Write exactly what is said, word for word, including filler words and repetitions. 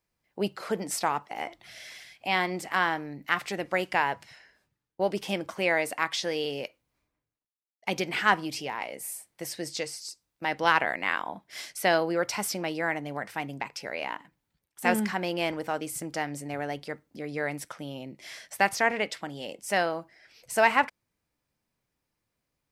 We couldn't stop it. And um, after the breakup, what became clear is actually I didn't have U T Is. This was just my bladder now. So we were testing my urine and they weren't finding bacteria. So mm. I was coming in with all these symptoms and they were like, your your urine's clean. So that started at twenty-eight. So so I have